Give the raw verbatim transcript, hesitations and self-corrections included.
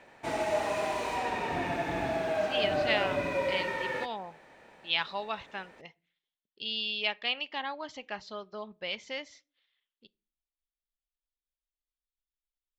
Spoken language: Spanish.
Sí, o sea, el tipo viajó bastante. Y acá en Nicaragua se casó dos veces.